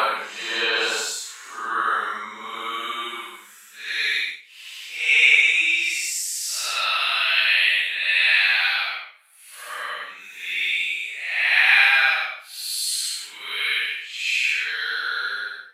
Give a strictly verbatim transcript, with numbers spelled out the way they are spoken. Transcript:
Just remove the case sign app from the app switcher.